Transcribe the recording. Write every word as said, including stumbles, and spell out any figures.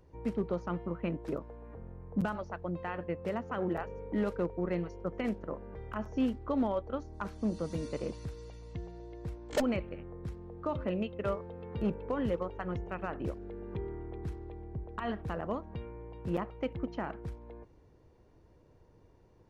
Instituto San Fulgencio. Vamos a contar desde las aulas lo que ocurre en nuestro centro, así como otros asuntos de interés. Únete, coge el micro y ponle voz a nuestra radio. Alza la voz y hazte escuchar.